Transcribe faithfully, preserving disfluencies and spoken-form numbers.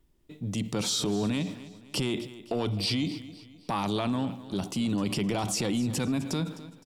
di persone che oggi parlano latino e che grazie a internet